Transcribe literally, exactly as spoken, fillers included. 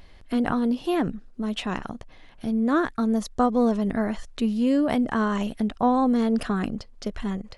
And on him, my child, and not on this bubble of an earth, do you and I and all mankind depend.